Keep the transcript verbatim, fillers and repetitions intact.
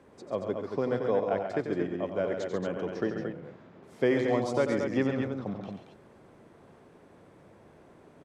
of the clinical activity of that experimental treatment. Phase one studies, given